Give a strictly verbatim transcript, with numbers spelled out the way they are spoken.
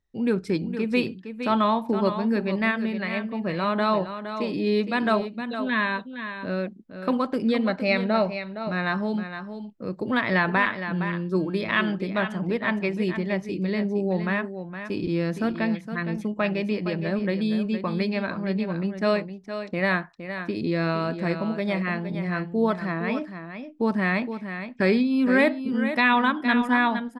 cũng điều chỉnh cái vị cho nó phù hợp với người Việt Nam, nên là em không phải lo đâu. Chị ban đầu cũng là ờ, không có tự nhiên mà thèm đâu, mà là hôm ờ, cũng lại là bạn ừm, rủ đi ăn, thế mà chẳng biết ăn cái gì, thế là chị mới lên Google Maps, chị ờ, search các nhà hàng xung quanh cái địa điểm đấy. Hôm đấy đi đi Quảng Ninh em ạ, hôm đấy đi Quảng Ninh chơi, thế là chị ờ, thấy có một cái nhà hàng nhà hàng cua Thái, cua Thái thấy rate cao lắm, năm sao.